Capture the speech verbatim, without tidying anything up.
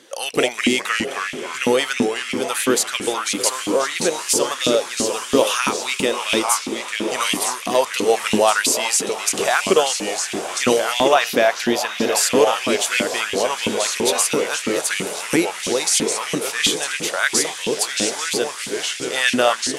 opening week, or you know, even even the first couple of weeks, or, or even some of the you know the real hot weekend lights, you know, throughout the open water season. These capital, you know, walleye factories in Minnesota, Leech Lake being one of them, like it's just a, it's a great place to go and fish, and it attracts some boats and anglers, and and um,